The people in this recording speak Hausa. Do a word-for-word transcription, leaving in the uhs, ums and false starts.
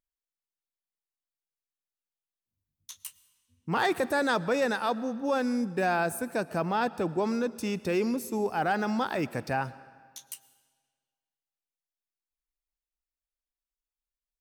Ma'aikata na bayyana abubuwan da suka kamata gwamnati ta yi musu a ranar ma'aikata.